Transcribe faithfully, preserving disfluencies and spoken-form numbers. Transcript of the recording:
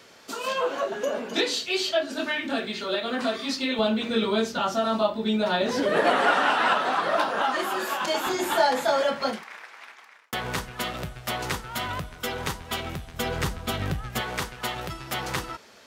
Dish-ish is a very Turkish show. Like on a Turkey scale, one being the lowest, Asaram Bapu being the highest. This is this is uh, Saurabh.